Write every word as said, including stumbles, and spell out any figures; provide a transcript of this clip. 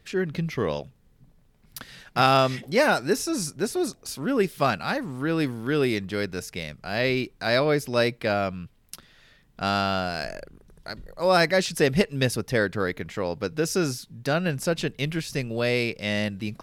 You're in control. Um, yeah, this is this was really fun. I really really enjoyed this game. I I always like um, uh, well, like I should say I'm hit and miss with territory control, but this is done in such an interesting way, and the